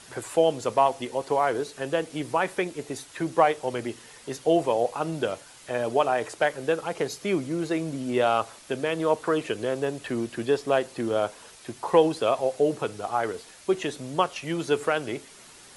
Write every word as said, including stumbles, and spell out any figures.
performs about the autoiris, and then if I think it is too bright or maybe it's over or under uh, what I expect, and then I can still using the uh, the manual operation and then to to just like to uh, to close or open the iris, which is much user friendly.